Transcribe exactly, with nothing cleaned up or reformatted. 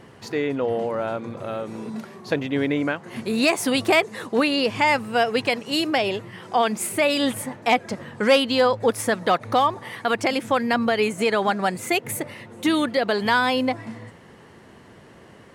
Or um, um, sending you an email? Yes, we can. We have. Uh, we can email on sales at radio utsav dot com. Our telephone number is zero one one six two nine nine